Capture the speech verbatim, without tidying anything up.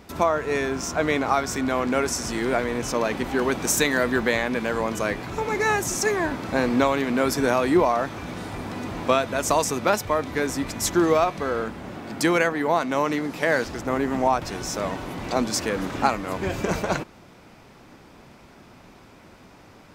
Part is, I mean, obviously no one notices you. I mean, so like if you're with the singer of your band and everyone's like, oh my god, it's the singer, and no one even knows who the hell you are. But that's also the best part because you can screw up or do whatever you want. No one even cares because no one even watches. So I'm just kidding. I don't know.